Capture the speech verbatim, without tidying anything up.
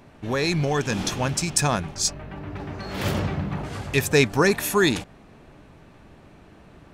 weigh more than twenty tons. If they break free,